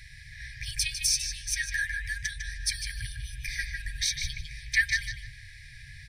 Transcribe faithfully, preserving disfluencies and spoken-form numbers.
平均七名香港人当中就有一名看不懂视力，张志玲。